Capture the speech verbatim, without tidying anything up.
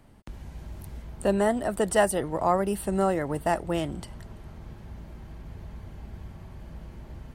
The men of the desert were already familiar with that wind.